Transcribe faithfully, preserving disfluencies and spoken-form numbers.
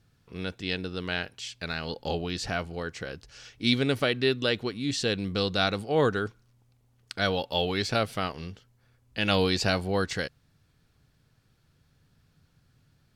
and at the end of the match, and I will always have War Treads. Even if I did like what you said and build out of order, I will always have Fountain and always have War Tread.